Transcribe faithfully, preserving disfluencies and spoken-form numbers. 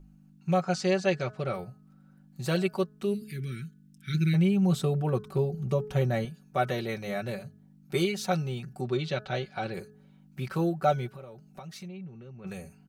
माखासे जायगाफोराव, जल्लीकट्टू एबा हाग्रानि मोसौ बलदखौ दबथायनाय बादायलायनायानो बे साननि गुबै जाथाय आरो बिखौ गामिफोराव बांसिनै नुनो मोनो।